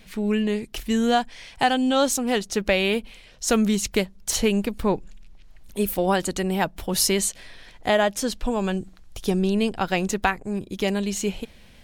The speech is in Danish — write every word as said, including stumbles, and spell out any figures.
fuglene kvider. Er der noget som helst tilbage, som vi skal tænke på i forhold til den her proces? Er der et tidspunkt, hvor man, det giver mening at ringe til banken igen og lige sige, hey,